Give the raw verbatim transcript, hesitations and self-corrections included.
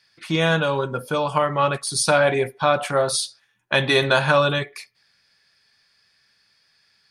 piano in the Philharmonic Society of Patras and in the Hellenic